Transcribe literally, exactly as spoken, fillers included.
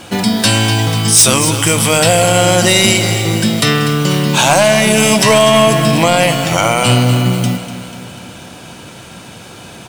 So Cavalli, how you broke my heart.